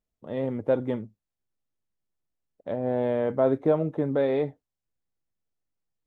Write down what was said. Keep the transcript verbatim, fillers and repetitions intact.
ايه مترجم. آه بعد كده ممكن بقى ايه